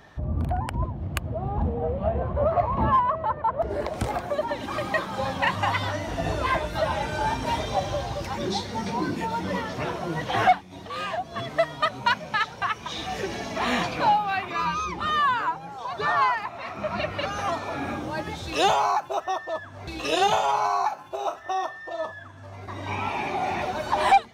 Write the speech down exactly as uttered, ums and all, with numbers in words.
Oh my god! Why did she?